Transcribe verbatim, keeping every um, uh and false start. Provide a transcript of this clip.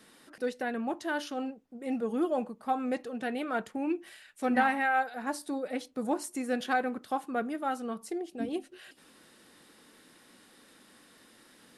durch deine Mutter schon in Berührung gekommen mit Unternehmertum. Von ja. daher hast du echt bewusst diese Entscheidung getroffen. Bei mir war sie noch ziemlich naiv.